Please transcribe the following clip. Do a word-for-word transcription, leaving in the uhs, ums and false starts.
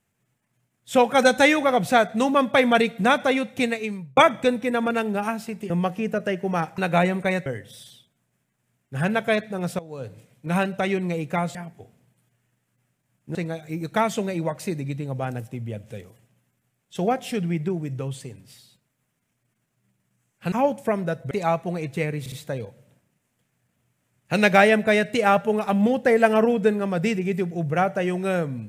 So kada tayo kakabsat, numampay marikna tayot kinaimbag kan kinamanang nga asiti. Makita tayo kuma, nagayam kayat verse. Ngahan na kayat nga sawan. Ngahan tayon nga ikaso po. Ikaso nga iwaksi, di giti nga ba nagtibiyag tayo. So what should we do with those sins? Out from that, ti apo nga i-cherish tayo. Han nagayam kayat ti apo nga amutay lang aruden nga madi, di giti ubra tayo nga